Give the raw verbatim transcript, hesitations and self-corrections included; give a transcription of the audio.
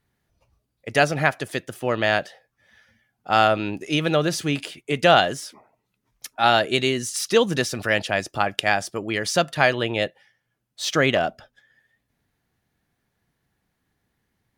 It doesn't have to fit the format. Um, even though this week it does. Uh, it is still the Disenfranchised Podcast, but we are subtitling it straight up.